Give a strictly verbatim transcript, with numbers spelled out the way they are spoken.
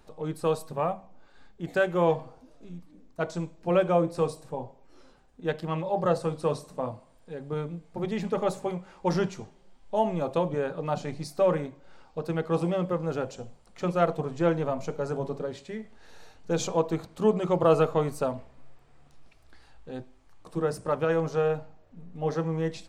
ojcostwa i tego, na czym polega ojcostwo, jaki mamy obraz ojcostwa. Jakby powiedzieliśmy trochę o swoim, o życiu, o mnie, o tobie, o naszej historii, o tym, jak rozumiemy pewne rzeczy. Ksiądz Artur dzielnie wam przekazywał do treści, też o tych trudnych obrazach ojca, które sprawiają, że możemy mieć